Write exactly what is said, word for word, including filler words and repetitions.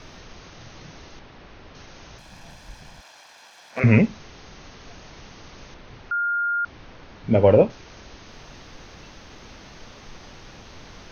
Ujú. ¿De acuerdo?